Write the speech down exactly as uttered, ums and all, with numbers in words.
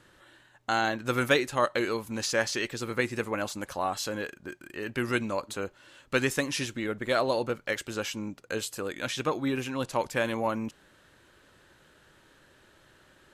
And they've invited her out of necessity because they've invited everyone else in the class, and it, it'd be rude not to. But they think she's weird. We get a little bit of exposition as to, like, you know, she's a bit weird, doesn't really talk to anyone.